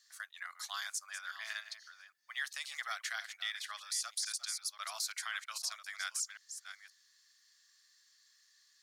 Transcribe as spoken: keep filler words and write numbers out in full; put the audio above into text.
different, you know, clients on the other end. When you're thinking about tracking data through all those subsystems, but also trying to build something that's